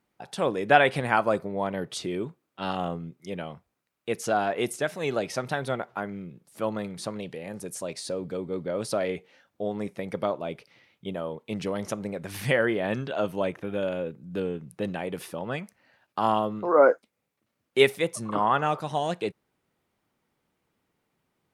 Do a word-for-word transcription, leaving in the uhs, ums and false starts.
Uh, totally. That I can have like one or two. Um, you know, it's uh, it's definitely like sometimes when I'm filming so many bands, it's like so go go go. So I only think about like, you know, enjoying something at the very end of like the the the night of filming. Um, right. If it's non-alcoholic, it